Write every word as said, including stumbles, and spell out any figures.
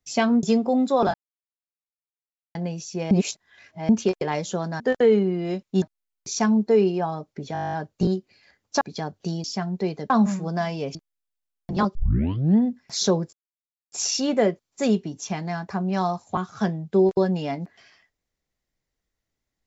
像已经工作了那些女生整体来说呢，对于相对要比较低，比较低，相对的丈夫呢、嗯、也要首期的这一笔钱呢，他们要花很多年。